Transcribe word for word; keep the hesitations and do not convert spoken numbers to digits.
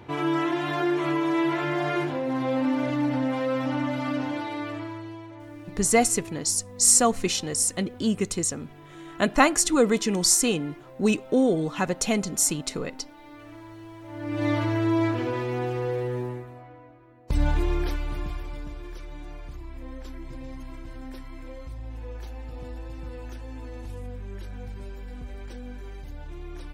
Possessiveness, selfishness, and egotism. And thanks to original sin, we all have a tendency to it.